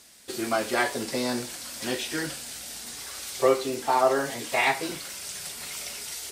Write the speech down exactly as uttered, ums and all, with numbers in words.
Do my Jack and Tan mixture, protein powder, and caffeine.